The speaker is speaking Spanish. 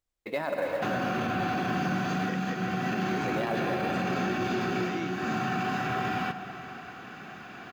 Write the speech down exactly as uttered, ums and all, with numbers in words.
Sería al revés. Sería al revés.